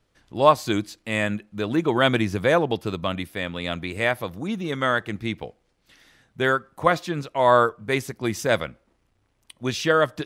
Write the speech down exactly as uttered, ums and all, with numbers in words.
lawsuits and the legal remedies available to the Bundy family on behalf of we the American people. Their questions are basically seven. Was Sheriff